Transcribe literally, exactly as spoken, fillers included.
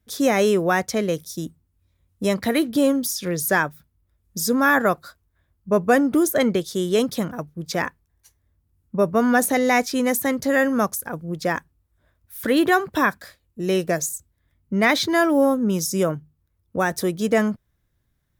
Kiyayewa ta Lekki, Yankari Game Reserve, Zuma Rock, babban dutsen da ke yankin Abuja, babban masallaci na Central Mosque Abuja, Freedom Park Lagos, National War Museum wato Gidan